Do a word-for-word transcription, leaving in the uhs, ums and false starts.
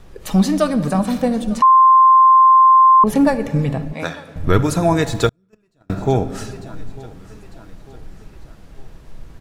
정신적인 무장 상태는 좀 생각이 듭니다. 네. 외부 상황에 진짜 흔들리지 않고